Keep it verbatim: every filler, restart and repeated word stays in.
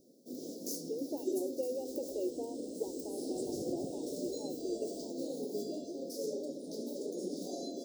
選擇有遮陰的地方，或戴上墨鎖格以外附的太陽。